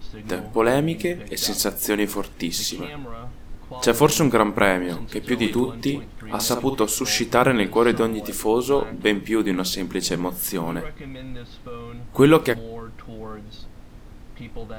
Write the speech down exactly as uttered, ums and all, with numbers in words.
polemiche e sensazioni fortissime. C'è forse un gran premio che più di tutti ha saputo suscitare nel cuore di ogni tifoso ben più di una semplice emozione. Quello che